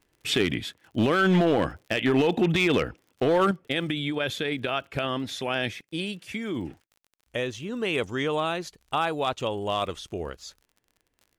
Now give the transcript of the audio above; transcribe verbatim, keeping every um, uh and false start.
Mercedes. Learn more at your local dealer or M B U S A dot com slash E Q. As you may have realized, I watch a lot of sports.